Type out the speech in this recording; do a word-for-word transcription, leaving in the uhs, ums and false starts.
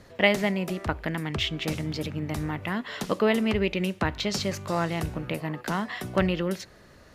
Price అనేది పక్కన mention చేయడం జరిగిందనమాట. ఒకవేళ మీరు వీటిని పర్చేస్ చేసుకోవాలి అనుకుంటే కనుక కొన్ని రూల్స్